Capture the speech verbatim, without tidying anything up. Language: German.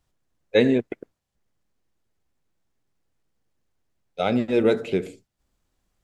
Daniel, Daniel Radcliffe.